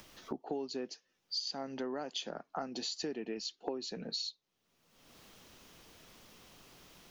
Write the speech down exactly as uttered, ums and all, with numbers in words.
who called it Sandaracha, understood it is poisonous.